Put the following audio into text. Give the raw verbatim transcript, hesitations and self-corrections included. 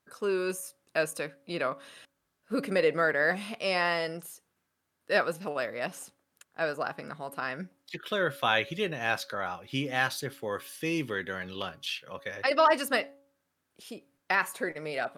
clues as to, you know, who committed murder. And that was hilarious. I was laughing the whole time. To clarify, he didn't ask her out. He asked her for a favor during lunch. Okay. I, well, I just meant he asked her to meet up